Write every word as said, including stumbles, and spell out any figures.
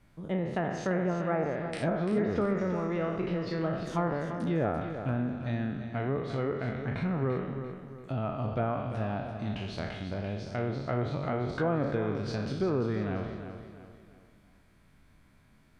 in a sense, for a young writer. Absolutely. Your stories are more real because your life is harder. Yeah, and, and I wrote, so I, I kind of wrote uh, about that intersection. That is, I was, I was, I was going up there with a sensibility, and I was